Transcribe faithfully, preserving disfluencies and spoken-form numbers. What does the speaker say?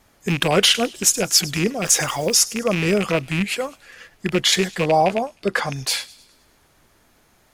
In Deutschland ist er zudem als Herausgeber mehrerer Bücher über Che Guevara bekannt.